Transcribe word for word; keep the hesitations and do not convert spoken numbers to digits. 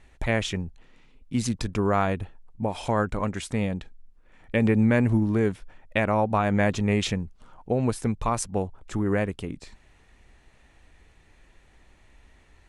passion, easy to deride, but hard to understand, and in men who live at all by imagination, almost impossible to eradicate.